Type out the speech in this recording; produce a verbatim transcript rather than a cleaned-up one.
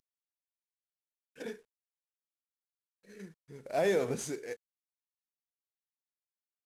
ايوه بس